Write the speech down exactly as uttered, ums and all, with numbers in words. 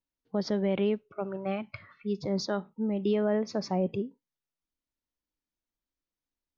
was a very prominent feature of medieval society.